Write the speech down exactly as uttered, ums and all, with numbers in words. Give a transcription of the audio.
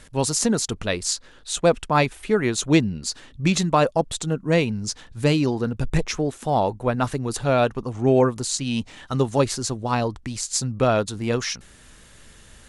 was a sinister place, swept by furious winds, beaten by obstinate rains, veiled in a perpetual fog where nothing was heard but the roar of the sea and the voices of wild beasts and birds of the ocean.